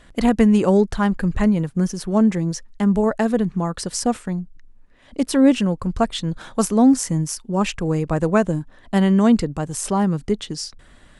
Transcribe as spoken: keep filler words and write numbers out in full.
It had been the old-time companion of Mlis's wanderings and bore evident marks of suffering. Its original complexion was long since washed away by the weather and anointed by the slime of ditches.